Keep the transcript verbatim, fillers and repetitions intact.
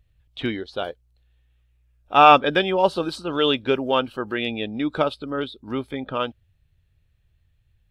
to your site. Um, and then you also, this is a really good one for bringing in new customers, roofing con